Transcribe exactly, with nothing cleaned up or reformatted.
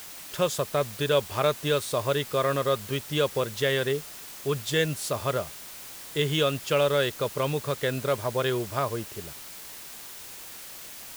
ଆଠ ଶତାବ୍ଦୀର ଭାରତୀୟ ସହରୀକରଣର ଦ୍ୱିତୀୟ ପର୍ଯ୍ୟାୟରେ ଉଜ୍ଜୈନ ସହର ଏହି ଅଞ୍ଚଳର ଏକ ପ୍ରମୁଖ କେନ୍ଦ୍ର ଭାବରେ ଉଭା ହୋଇଥିଲା ।